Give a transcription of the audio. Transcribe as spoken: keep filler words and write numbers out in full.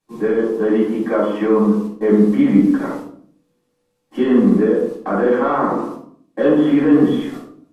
de verificación empírica, tiende a dejar en silencio